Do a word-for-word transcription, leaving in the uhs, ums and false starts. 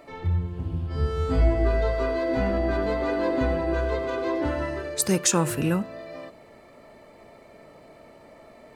Στο εξώφυλλο